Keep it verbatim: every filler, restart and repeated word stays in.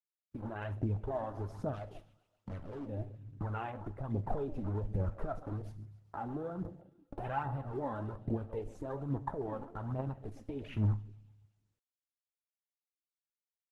recognize the applause as such, but later, when I had become acquainted with their customs, I learned that I had won what they seldom accord a manifestation